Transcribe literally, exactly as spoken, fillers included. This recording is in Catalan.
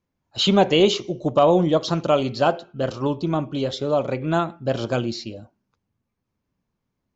Així mateix ocupava un lloc centralitzat vers l'última ampliació del regne vers Galícia.